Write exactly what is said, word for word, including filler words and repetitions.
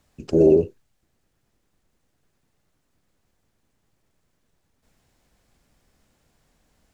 不，